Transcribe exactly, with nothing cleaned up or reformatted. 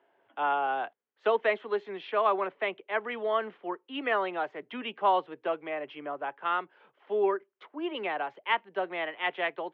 Uh, so thanks for listening to the show. I want to thank everyone for emailing us at dutycallswithdougman at gmail dot com, for tweeting at us at the Doug Man and at Jack Dolt,